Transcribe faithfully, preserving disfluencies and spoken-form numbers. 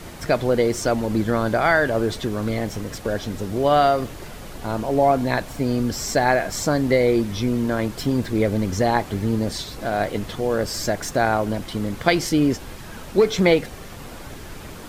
Next couple of days, some will be drawn to art, others to romance and expressions of love. Um, along that theme, Saturday, Sunday, June nineteenth, we have an exact Venus uh, in Taurus, sextile Neptune in Pisces, which makes